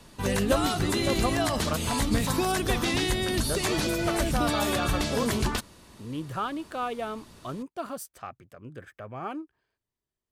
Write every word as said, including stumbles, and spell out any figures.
Del odio, mejor vivir sin niधानिकायाम् अन्तः स्थापितं दृष्टवान्।